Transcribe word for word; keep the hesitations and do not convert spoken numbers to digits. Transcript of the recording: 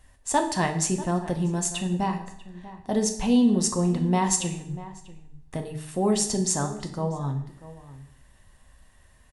Sometimes he felt that he must turn back, that his pain was going to master him. Then he forced himself to go on.